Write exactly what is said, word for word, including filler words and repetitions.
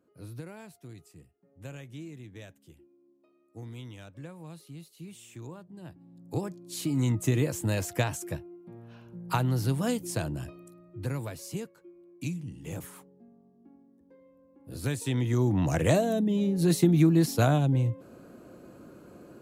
Здравствуйте, дорогие ребятки! У меня для вас есть еще одна очень интересная сказка. А называется она «Дровосек и лев». За семью морями, за семью лесами